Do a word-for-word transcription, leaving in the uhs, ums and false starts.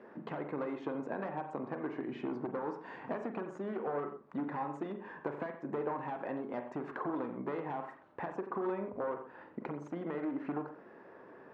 calculations, and they had some temperature issues with those. As you can see, or you can't see, the fact that they don't have any active cooling. They have passive cooling, or you can see maybe if you look